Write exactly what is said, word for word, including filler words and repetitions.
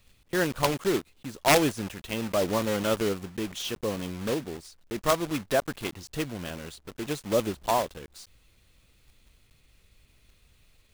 Here in Konkrook, he's always entertained by one or another of the big ship-owning nobles. They probably deprecate his table manners, but they just love his politics.